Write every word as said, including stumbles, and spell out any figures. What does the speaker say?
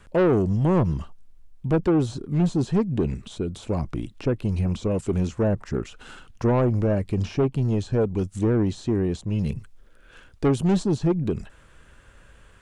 "Oh, Mum! But there's Missus Higdon," said Sloppy, checking himself in his raptures, drawing back and shaking his head with very serious meaning. "There's Missus Higdon.